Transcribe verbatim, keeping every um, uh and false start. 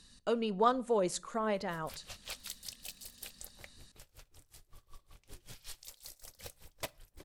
Only one voice cried out.